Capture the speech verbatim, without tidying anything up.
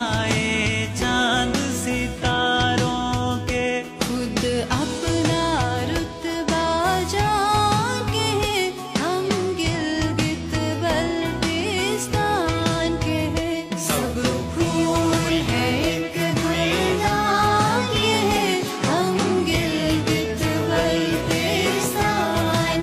चांद सितारों के खुद अपना रुतबा जाके हम गिलगित बल्तिस्तान के हैं। सब फूल है एक मैदान के हैं हम गिलगित बल्तिस्तान।